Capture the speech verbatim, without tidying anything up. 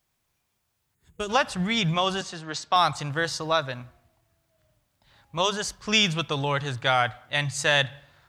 But let's read Moses' response in verse eleven. Moses pleads with the Lord his God and said,